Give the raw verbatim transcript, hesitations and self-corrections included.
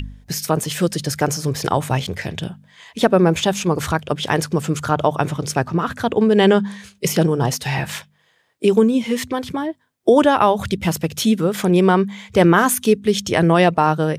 bis zwanzig vierzig das Ganze so ein bisschen aufweichen könnte. Ich habe bei meinem Chef schon mal gefragt, ob ich eins Komma fünf Grad auch einfach in zwei Komma acht Grad umbenenne. Ist ja nur nice to have. Ironie hilft manchmal. Oder auch die Perspektive von jemandem, der maßgeblich die erneuerbare